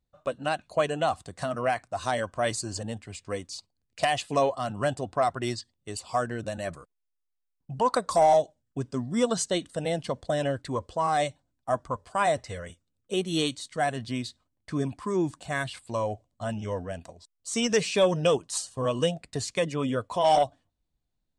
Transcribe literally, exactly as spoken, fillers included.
but not quite enough to counteract the higher prices and interest rates. Cash flow on rental properties is harder than ever. Book a call with the Real Estate Financial Planner to apply our proprietary eighty-eight strategies to improve cash flow on your rentals. See the show notes for a link to schedule your call